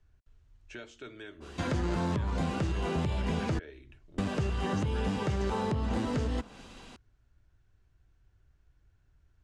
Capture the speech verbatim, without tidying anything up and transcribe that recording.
Just a memory. Shade.